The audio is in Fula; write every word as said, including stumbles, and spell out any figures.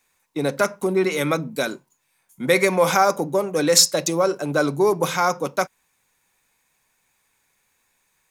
ina takkodiri e maggal mbege mo haa ko gonɗo lestatiwal ngal goo bo haa ko tak